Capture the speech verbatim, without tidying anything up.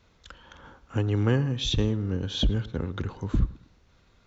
аниме семь смертных грехов